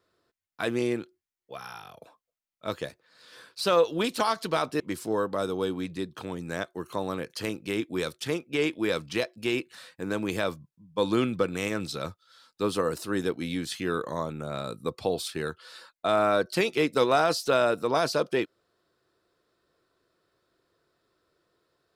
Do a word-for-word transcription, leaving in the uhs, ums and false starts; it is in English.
I mean, wow. Okay. So we talked about this before, by the way. We did coin that. We're calling it Tank Gate. We have Tank Gate, we have Jet Gate, and then we have Balloon Bonanza. Those are our three that we use here on uh, the Pulse here. Uh, Tank Gate, the last uh, the last update